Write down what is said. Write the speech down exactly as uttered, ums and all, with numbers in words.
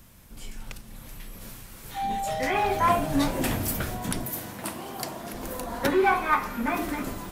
扉が閉まります。